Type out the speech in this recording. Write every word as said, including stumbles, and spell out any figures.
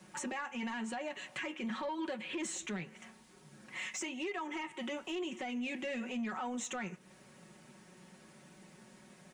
about in Isaiah, taking hold of His strength. See, you don't have to do anything you do in your own strength.